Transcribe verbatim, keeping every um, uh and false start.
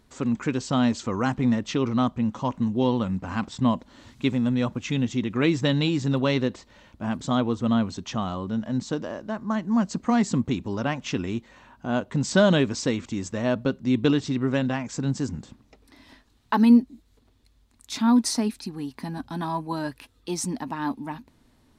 often criticised for wrapping their children up in cotton wool and perhaps not giving them the opportunity to graze their knees in the way that perhaps I was when I was a child. And, and so that, that might, might surprise some people, that actually uh, concern over safety is there, but the ability to prevent accidents isn't. I mean, Child Safety Week and, and our work isn't about wrapping